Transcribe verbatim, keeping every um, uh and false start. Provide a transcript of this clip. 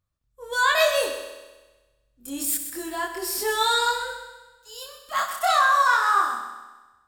我にディスクラクションインパクト。